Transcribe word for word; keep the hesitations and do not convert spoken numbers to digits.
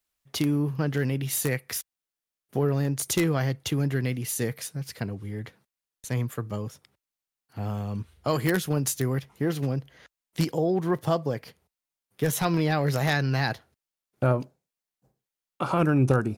two hundred eighty-six. Borderlands two, I had two hundred eighty-six. That's kind of weird. Same for both. Um, oh, here's one, Stuart. Here's one. The Old Republic. Guess how many hours I had in that? Um, one hundred thirty.